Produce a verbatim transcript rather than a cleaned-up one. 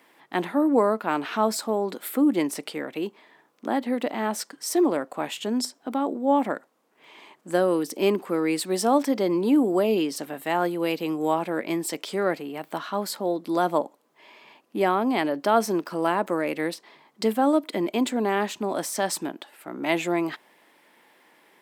and her work on household food insecurity led her to ask similar questions about water. Those inquiries resulted in new ways of evaluating water insecurity at the household level. Young and a dozen collaborators developed an international assessment for measuring